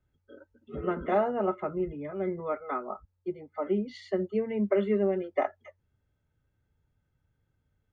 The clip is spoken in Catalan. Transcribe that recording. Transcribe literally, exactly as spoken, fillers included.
L'entrada de la família l'enlluernava, i l'infeliç sentia una impressió de vanitat.